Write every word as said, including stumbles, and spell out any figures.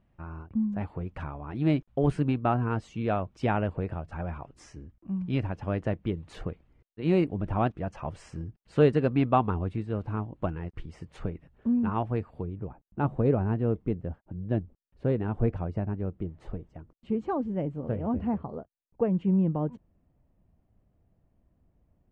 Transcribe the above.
啊，再回烤啊，因为欧式面包它需要加了回烤才会好吃，嗯，因为它才会再变脆。因为我们台湾比较潮湿，所以这个面包买回去之后，它本来皮是脆的，嗯，然后会回软，那回软它就会变得很嫩，所以你要回烤一下，它就会变脆。这样诀窍是在这里，然后太好了，冠军面包。